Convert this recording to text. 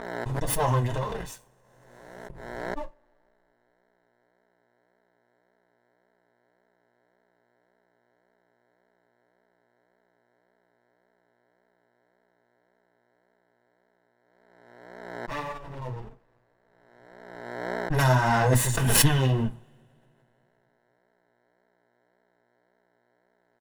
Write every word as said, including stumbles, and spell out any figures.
The four hundred dollars. Nah, this is the machine.